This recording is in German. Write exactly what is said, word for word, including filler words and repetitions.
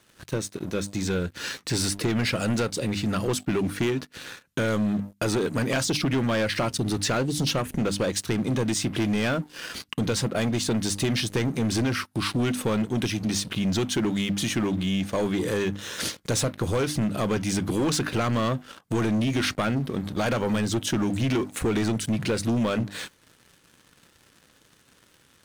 hast, dass diese, der systemische Ansatz eigentlich in der Ausbildung fehlt. Ähm, also mein erstes Studium war ja Staats- und Sozialwissenschaften, das war extrem interdisziplinär und das hat eigentlich so ein systemisches Denken im Sinne geschult von unterschiedlichen Disziplinen, Soziologie, Psychologie, V W L. Das hat geholfen, aber diese große Klammer wurde nie gespannt und leider war meine Soziologie-Vorlesung zu Niklas Luhmann